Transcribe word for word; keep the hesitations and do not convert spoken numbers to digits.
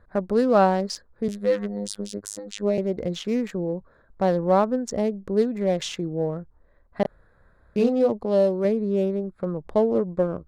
Her blue eyes, whose vividness was accentuated as usual by the robin's egg blue dress she wore, had a genial glow radiating from a polar berg.